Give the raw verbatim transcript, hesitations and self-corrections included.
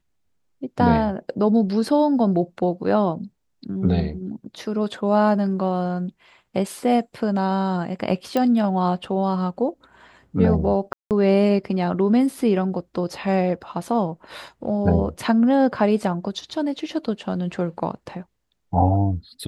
네, 일단 너무 무서운 건 못 보고요. 네. 음, 주로 좋아하는 건 에스에프나 약간 액션 영화 좋아하고, 그리고 네, 뭐 그 외에 그냥 로맨스 이런 것도 잘 봐서, 네. 어, 장르 가리지 않고 추천해 주셔도 저는 좋을 것 같아요. 아,